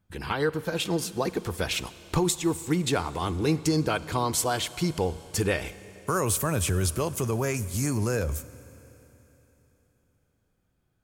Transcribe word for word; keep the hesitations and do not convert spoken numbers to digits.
You can hire professionals like a professional. Post your free job on linkedin dot com slash people today. Burrow's furniture is built for the way you live.